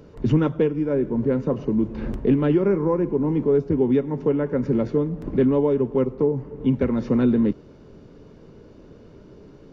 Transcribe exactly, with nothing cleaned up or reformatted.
Es una pérdida de confianza absoluta. El mayor error económico de este gobierno fue la cancelación del nuevo Aeropuerto Internacional de México.